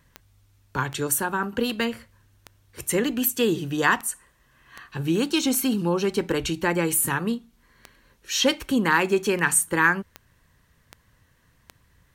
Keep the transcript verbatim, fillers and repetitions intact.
Páčil sa vám príbeh? Chceli by ste ich viac? A viete, že si ich môžete prečítať aj sami? Všetky nájdete na stránke